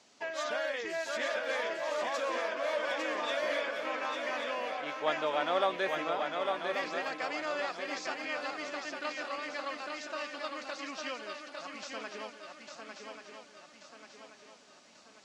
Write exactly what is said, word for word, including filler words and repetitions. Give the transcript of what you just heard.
Y cuando ganó la undécima, ganó la undécima. Desde la cabina de Félix Sánchez, la pista central de Roland Garros, la pista de todas nuestras ilusiones. La pista en la que va, la pista en la que va, la que va.